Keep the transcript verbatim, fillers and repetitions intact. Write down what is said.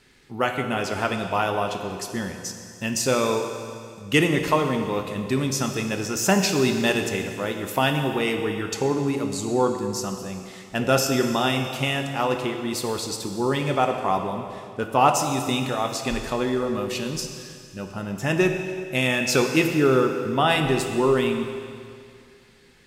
recognize are having a biological experience. And so getting a coloring book and doing something that is essentially meditative, right? You're finding a way where you're totally absorbed in something, and thusly your mind can't allocate resources to worrying about a problem. The thoughts that you think are obviously going to color your emotions, no pun intended. And so if your mind is worrying